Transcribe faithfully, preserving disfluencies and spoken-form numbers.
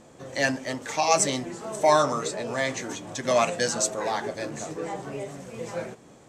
and, and causing farmers and ranchers to go out of business for lack of income.